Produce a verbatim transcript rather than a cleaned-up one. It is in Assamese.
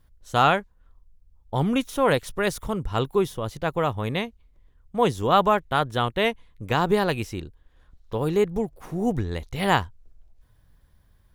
ছাৰ, অমৃতসৰ এক্সপ্ৰেছখন ভালকৈ চোৱাচিতা কৰা হয়নে? মই যোৱাবাৰ তাত যাওঁতে গা বেয়া লাগিছিল। টয়লেটবোৰ খুব লেতেৰা।